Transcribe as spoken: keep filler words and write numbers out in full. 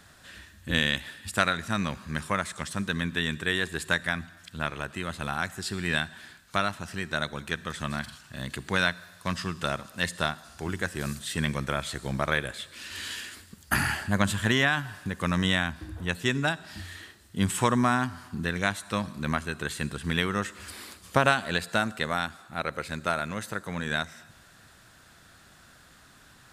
eh, está realizando mejoras constantemente y entre ellas destacan las relativas a la accesibilidad para facilitar a cualquier persona eh, que pueda consultar esta publicación sin encontrarse con barreras. La Consejería de Economía y Hacienda informa del gasto de más de trescientos mil euros para el stand que va a representar a nuestra comunidad